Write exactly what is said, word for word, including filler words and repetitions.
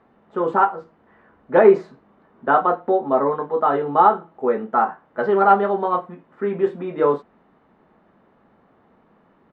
So, sa, guys, dapat po marunong po tayong magkwenta. Kasi marami akong mga previous videos